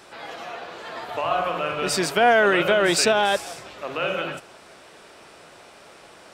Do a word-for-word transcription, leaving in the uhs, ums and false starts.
This is very, very sad. eleven